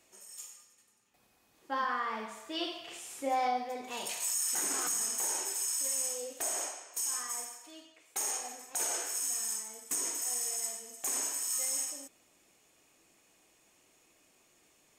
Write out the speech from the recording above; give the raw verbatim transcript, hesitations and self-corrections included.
Five, six, seven, eight. Three, five, six, seven, eight, nine, eleven, thirteen.